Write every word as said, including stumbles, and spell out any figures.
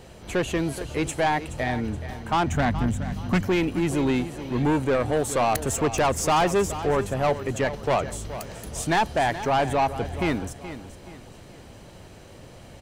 Electricians, H V A C, and contractors quickly and easily remove their hole saw to switch out sizes or to help eject plugs. Snapback drives off the pins